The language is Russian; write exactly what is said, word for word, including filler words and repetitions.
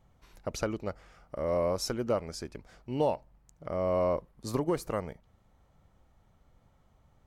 абсолютно э, солидарны с этим. Но, э, с другой стороны,